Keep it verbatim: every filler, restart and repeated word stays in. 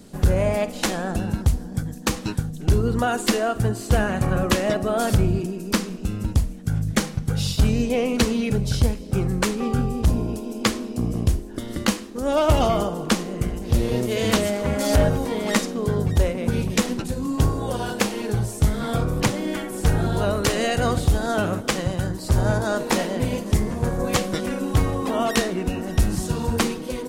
Lose myself inside her ebony. She ain't even checking me. Oh, yeah, it's cool, baby. We can do a little something, something. A little something, something. Let me move with you, oh baby. So we can